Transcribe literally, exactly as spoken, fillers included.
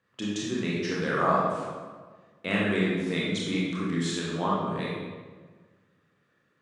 due to the nature thereof, animated things being produced in one way,